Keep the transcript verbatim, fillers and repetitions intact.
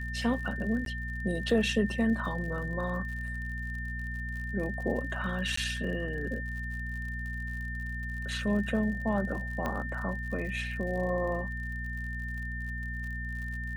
相反的问题，你这是天堂门吗？如果他是说真话的话，他会说